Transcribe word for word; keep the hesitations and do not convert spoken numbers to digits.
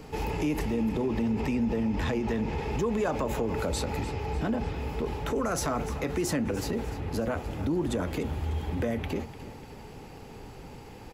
एक दिन, दो दिन, तीन दिन, ढाई दिन, जो भी आप अफोर्ड कर सकें, है ना। तो थोड़ा सा आप एपिसेंटर से ज़रा दूर जाके बैठ के